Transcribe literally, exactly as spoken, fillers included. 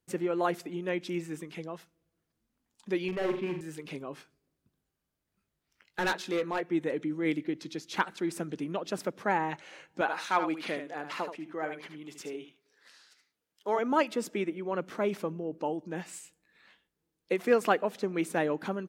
of your life that you know Jesus isn't king of? That you know Jesus isn't king of? And actually, it might be that it'd be really good to just chat through somebody, not just for prayer, but how we can um, help you grow in community. Or it might just be that you want to pray for more boldness. It feels like often we say, oh, come and